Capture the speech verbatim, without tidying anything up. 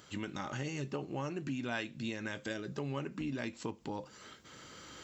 argument that, hey, I don't want to be like the N F L, I don't want to be like football.